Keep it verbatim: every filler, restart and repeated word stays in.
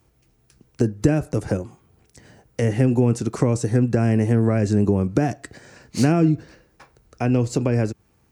the death of him and him going to the cross and him dying and him rising and going back. Now you, I know somebody has